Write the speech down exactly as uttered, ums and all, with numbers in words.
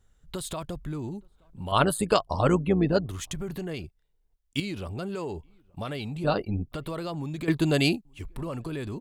కొత్త స్టార్టప్లు మానసిక ఆరోగ్యం మీద దృష్టి పెడుతున్నాయి! ఈ రంగంలో మన ఇండియా ఇంత త్వరగా ముందుకెళ్తుందని ఎప్పుడూ అనుకోలేదు.